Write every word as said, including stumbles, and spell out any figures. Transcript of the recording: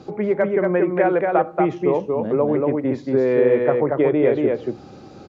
Πήγε κάποια μερικά λεπτά πίσω, λόγω της κακοκαιρίας.